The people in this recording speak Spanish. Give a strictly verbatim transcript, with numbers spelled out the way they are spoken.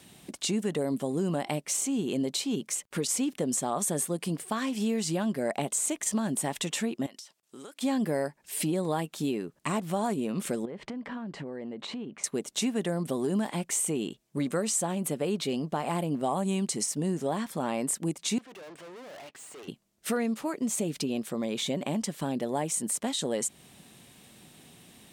Juvederm Voluma X C in the cheeks perceived themselves as looking five years younger at six months after treatment. Look younger, feel like you. Add volume for lift and contour in the cheeks with Juvederm Voluma X C. Reverse signs of aging by adding volume to smooth laugh lines with Juvederm Voluma X C. For important safety information and to find a licensed specialist,